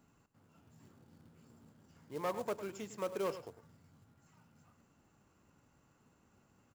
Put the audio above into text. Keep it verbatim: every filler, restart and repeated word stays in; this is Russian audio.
Не могу подключить смотрешку.